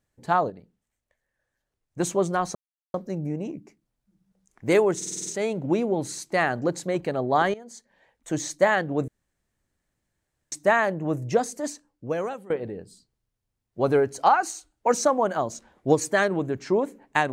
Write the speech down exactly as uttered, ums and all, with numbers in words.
mentality. This was not something unique. They were saying, we will stand, let's make an alliance to stand with, stand with justice wherever it is. Whether it's us or someone else, we'll stand with the truth and